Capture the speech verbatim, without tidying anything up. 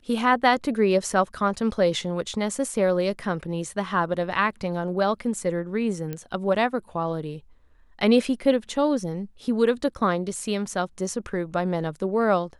He had that degree of self-contemplation which necessarily accompanies the habit of acting on well-considered reasons of whatever quality, and if he could have chosen, he would have declined to see himself disapproved by men of the world.